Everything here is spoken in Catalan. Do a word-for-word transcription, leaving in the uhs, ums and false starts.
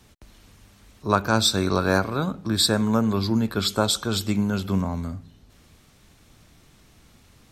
La caça i la guerra li semblen les úniques tasques dignes d'un home.